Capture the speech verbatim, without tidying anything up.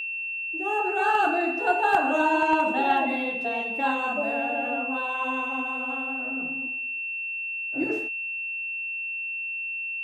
Dobra by to dobra, że niczejka była. Już